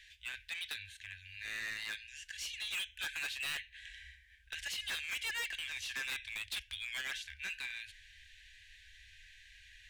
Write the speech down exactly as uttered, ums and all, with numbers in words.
やってみたんですけれどもね、いや、難しいね、いるって話ね。私には向いてないかもしれないとね、ちょっと思いました。なんか、